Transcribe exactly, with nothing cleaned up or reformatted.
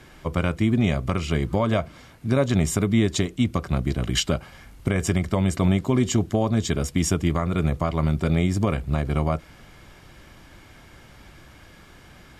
operativnija, brža i bolja, građani Srbije će ipak na birališta. Predsjednik Tomislav Nikolić u podne će raspisati vanredne parlamentarne izbore, najvjerovatnije